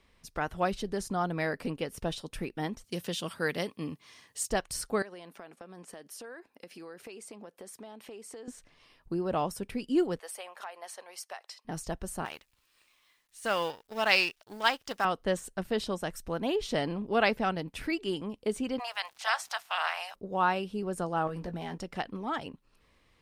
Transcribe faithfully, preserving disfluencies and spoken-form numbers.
breath. Why should this non-American get special treatment? The official heard it and stepped squarely in front of him and said, "Sir, if you were facing what this man faces, we would also treat you with the same kindness and respect. Now step aside." So what I liked about this official's explanation, what I found intriguing, is he didn't even justify why he was allowing the man to cut in line.